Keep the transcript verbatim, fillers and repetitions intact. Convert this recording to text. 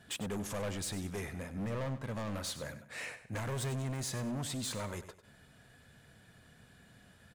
Čně doufala, že se jí vyhne. Milan trval na svém. Narozeniny se musí slavit.